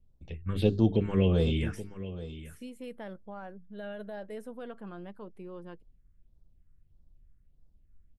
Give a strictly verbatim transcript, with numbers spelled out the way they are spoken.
No sé tú cómo lo veías. Sí, sí, tal cual. La verdad, eso fue lo que más me cautivó. O sea,